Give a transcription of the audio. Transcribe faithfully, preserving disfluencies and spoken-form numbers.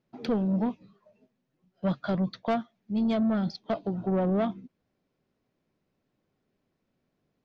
amatungo bakarutwa n'inyamaswa ubwo baba